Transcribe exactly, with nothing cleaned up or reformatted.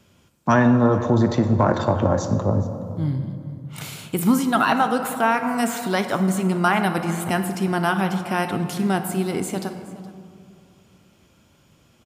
einen positiven Beitrag leisten können. Mhm. Jetzt muss ich noch einmal rückfragen, ist vielleicht auch ein bisschen gemein, aber dieses ganze Thema Nachhaltigkeit und Klimaziele ist ja tatsächlich